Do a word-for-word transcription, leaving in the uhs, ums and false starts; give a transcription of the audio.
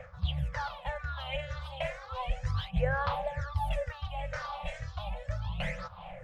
amazing grace, your love.